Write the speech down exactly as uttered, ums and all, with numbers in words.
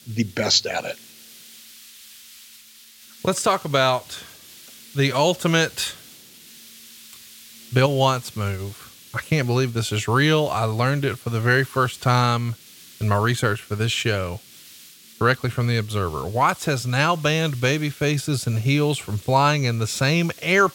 the best at it. Let's talk about the ultimate Bill Watts move. I can't believe this is real. I learned it for the very first time in my research for this show, directly from the Observer. Watts has now banned baby faces and heels from flying in the same airplane